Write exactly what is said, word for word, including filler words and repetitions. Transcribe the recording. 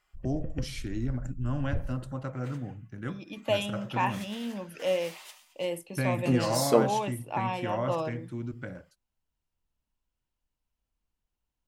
pouco cheia, mas não é tanto quanto a Praia do Morro, entendeu? E, e tem carrinho, é, é, esse pessoal tem vendendo quiosque, coisas. Tem Ai, quiosque, adoro. Tem tudo perto.